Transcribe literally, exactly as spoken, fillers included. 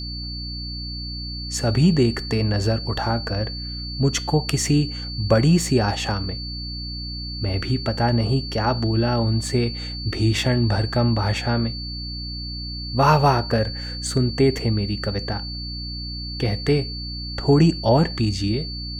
सभी देखते नजर उठाकर मुझको किसी बड़ी सी आशा में। मैं भी पता नहीं क्या बोला उनसे भीषण भरकम भाषा में। वाह वाह कर सुनते थे मेरी कविता, कहते थोड़ी और पीजिए,